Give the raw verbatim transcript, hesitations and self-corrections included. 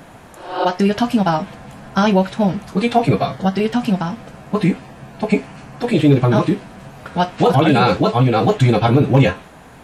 What do you talking about? I walked home. What are you talking about? What do you talking about? What do you? Talking? talking 중인데 방금 what do you? What? What are you now? What are you now? What do you now? 발음은 what이야.